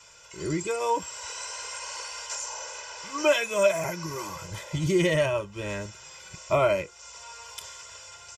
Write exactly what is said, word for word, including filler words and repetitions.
Here we go. Mega Aggron. Yeah, man. All right.